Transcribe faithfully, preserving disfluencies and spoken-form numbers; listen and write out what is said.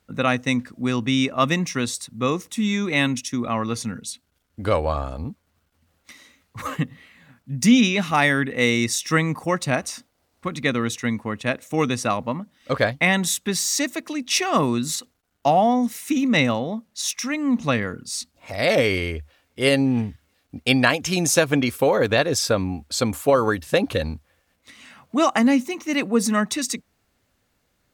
that I think will be of interest both to you and to our listeners. Go on. Dee hired a string quartet, put together a string quartet for this album. Okay. And specifically chose all female string players. Hey, in in nineteen seventy-four, that is some some forward thinking. Well, and I think that it was an artistic